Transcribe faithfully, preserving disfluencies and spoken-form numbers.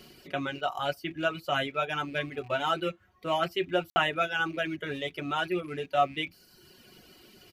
Comment Asif लब साहिबा का नाम का वीडियो बना दो। तो आसिफ लब साहिबा का नाम का वीडियो लेके मैं वीडियो तो आप देख